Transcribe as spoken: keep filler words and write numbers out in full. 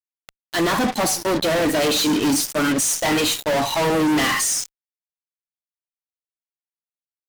Another possible derivation is from the Spanish for Holy Mass.